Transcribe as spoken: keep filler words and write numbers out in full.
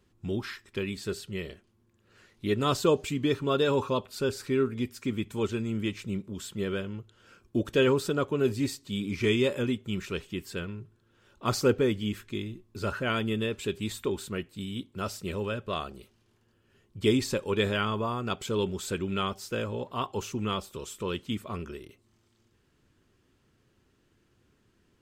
Muž, který se směje. Jedná se o příběh mladého chlapce s chirurgicky vytvořeným věčným úsměvem, u kterého se nakonec zjistí, že je elitním šlechticem, a slepé dívky, zachráněné před jistou smrtí na sněhové pláni. Děj se odehrává na přelomu sedmnáctého a osmnáctého století v Anglii.